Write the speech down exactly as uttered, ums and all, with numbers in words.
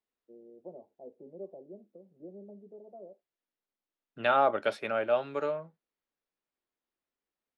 Eh, bueno, al primero caliento, viene el manguito rotador. No, porque así no el hombro.